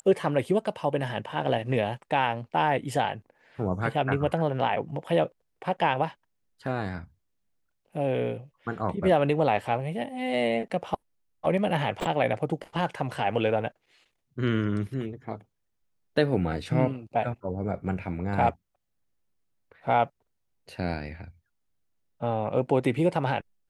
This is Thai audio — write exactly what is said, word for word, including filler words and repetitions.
เออทำอะไรคิดว่ากะเพราเป็นอาหารภาคอะไรเหนือกลางใต้อีสานผมว่าภาคพยายามกลางนึกมาตั้งหลายพยายามภาคกลางปะใช่ครับเออมันออกแบบพี่พยายามมานึกมาหลายครั้งเอ๊ะกะเพราเอานี่มันอาหารภาคอะไรนะเพราะทุกภาคทำขายหมดเลยตอนนั้นอืมครับแต่ผมอ่ะชอบอืมแต่ก็เพราะว่าแบบมันทำง่ายครับครับใช่ครับเออเออปกติพี่ก็ทำอาหาร